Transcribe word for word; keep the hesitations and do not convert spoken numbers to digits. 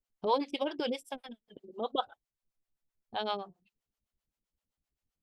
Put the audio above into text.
هو انت برضو لسه المطبخ؟ اه.